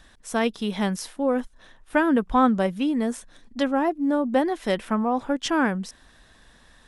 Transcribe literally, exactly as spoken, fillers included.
Psyche, henceforth frowned upon by Venus, derived no benefit from all her charms.